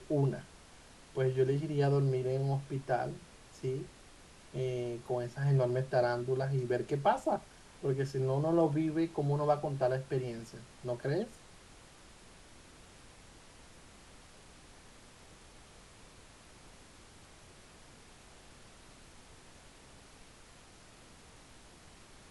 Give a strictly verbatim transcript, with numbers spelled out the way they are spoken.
una, pues yo elegiría dormir en un hospital, ¿sí? Eh, con esas enormes tarántulas y ver qué pasa, porque si no uno lo vive, ¿cómo uno va a contar la experiencia? ¿No crees?